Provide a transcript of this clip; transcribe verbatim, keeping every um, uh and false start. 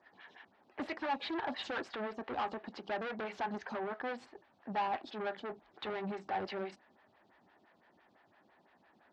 It's a collection of short stories that the author put together based on his coworkers that he worked with during his dietary